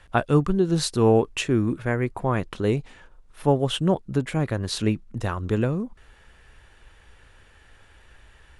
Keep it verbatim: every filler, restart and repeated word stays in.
I opened the door too very quietly, for was not the dragon asleep down below?